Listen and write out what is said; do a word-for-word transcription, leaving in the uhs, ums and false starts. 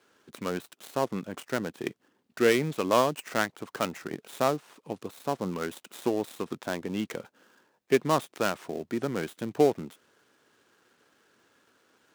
its most southern extremity, drains a large tract of country south of the southernmost source of the Tanganyika. It must therefore be the most important.